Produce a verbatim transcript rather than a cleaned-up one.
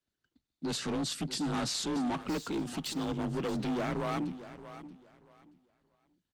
Dus voor ons fietsen gaat zo makkelijk. We fietsen al van voordat we drie jaar waren.